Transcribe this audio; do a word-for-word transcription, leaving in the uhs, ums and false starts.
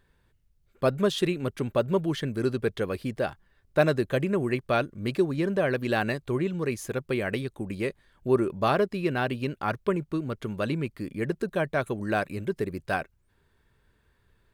பத்மஸ்ரீ மற்றும் பத்ம பூஷண் விருது பெற்ற வஹீதா, தனது கடின உழைப்பால் மிக உயர்ந்த அளவிலான தொழில்முறை சிறப்பை அடையக்கூடிய ஒரு பாரதிய நாரியின் அர்ப்பணிப்பு மற்றும் வலிமைக்கு எடுத்துக்காட்டாக உள்ளார் என்று தெரிவித்தார்.